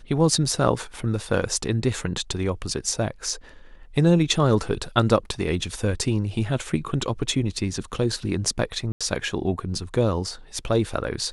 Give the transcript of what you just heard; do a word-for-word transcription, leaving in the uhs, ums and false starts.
He was himself, from the first, indifferent to the opposite sex. In early childhood, and up to the age of thirteen, he had frequent opportunities of closely inspecting the sexual organs of girls, his playfellows.